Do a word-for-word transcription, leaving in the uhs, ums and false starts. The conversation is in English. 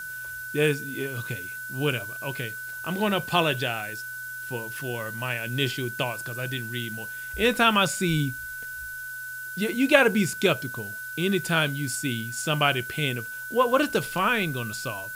There's yeah, okay, whatever. Okay, I'm going to apologize for for my initial thoughts because I didn't read more. Anytime I see, you, you got to be skeptical. Anytime you see somebody paying, what what is the fine going to solve?